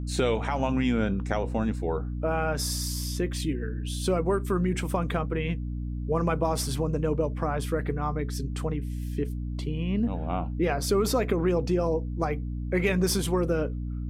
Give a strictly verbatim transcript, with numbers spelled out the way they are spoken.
So how long were you in California for? Uh, six years. So I worked for a mutual fund company. One of my bosses won the Nobel Prize for Economics in twenty fifteen. Oh, wow. Yeah, so it was like a real deal. Like, again, this is where the